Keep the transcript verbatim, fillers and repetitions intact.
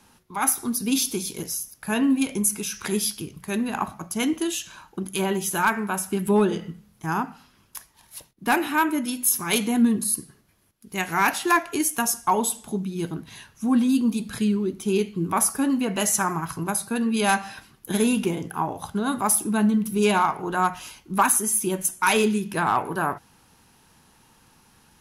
was uns wichtig ist, können wir ins Gespräch gehen, können wir auch authentisch und ehrlich sagen, was wir wollen. Ja? Dann haben wir die zwei der Münzen. Der Ratschlag ist das Ausprobieren. Wo liegen die Prioritäten? Was können wir besser machen? Was können wir regeln auch? Ne? Was übernimmt wer? Oder was ist jetzt eiliger? Oder